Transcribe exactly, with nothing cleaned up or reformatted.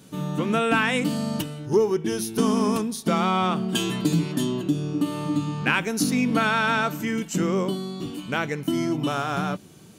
from the light of a distant star. And I can see my future, and I can feel my